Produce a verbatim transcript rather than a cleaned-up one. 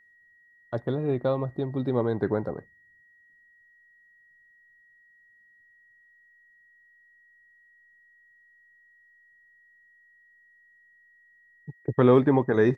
¿A qué le has dedicado más tiempo últimamente? Cuéntame. ¿Qué fue lo último que leíste?